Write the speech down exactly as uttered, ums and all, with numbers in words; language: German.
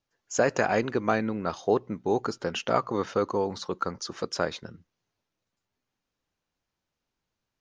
Seit der Eingemeindung nach Rothenburg ist ein starker Bevölkerungsrückgang zu verzeichnen.